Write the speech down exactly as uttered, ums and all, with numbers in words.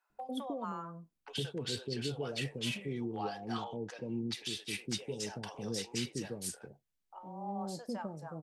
工作吗？不是不是，就是完全去玩，然后跟就是去见一下朋友亲戚这样子。哦，是这样这样。